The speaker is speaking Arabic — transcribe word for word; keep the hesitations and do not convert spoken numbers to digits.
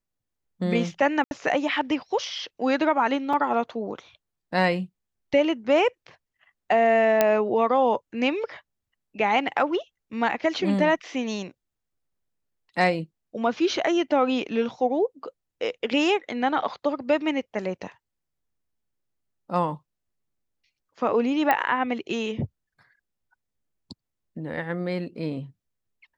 امم بيستنى بس اي حد يخش ويضرب عليه النار على طول. اي تالت باب آه وراه نمر جعان قوي، ما اكلش من امم ثلاث سنين، اي ومفيش اي طريق للخروج آه، غير ان انا اختار باب من التلاتة. اه فقوليلي بقى اعمل ايه. نعمل ايه؟